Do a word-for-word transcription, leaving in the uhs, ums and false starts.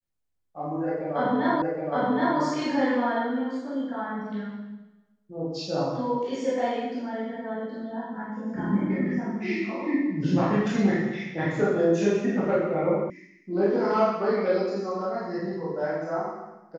अब ना वो अब ना उसके घर वालों ने उसको निकाल दिया। अच्छा। तो इससे पहले कि तुम्हारे घर वाले तुम्हें आसमान से निकालें, तुम समझ जाओ। भाई तुम ऐसे बेइज्जती तो मत करो। लेकिन हाँ भाई, गलत चीजों का ना यही होता है अंजाम।